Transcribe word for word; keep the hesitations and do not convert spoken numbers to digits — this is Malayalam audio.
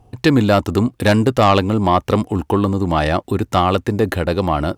അറ്റമില്ലാത്തതും രണ്ട് താളങ്ങൾ മാത്രം ഉൾക്കൊള്ളുന്നതുമായ ഒരു താളത്തിന്റെ ഘടകമാണ്